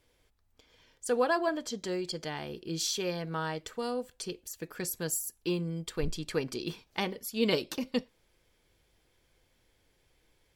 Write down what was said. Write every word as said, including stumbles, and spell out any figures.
So what I wanted to do today is share my twelve tips for Christmas in twenty twenty, and it's unique.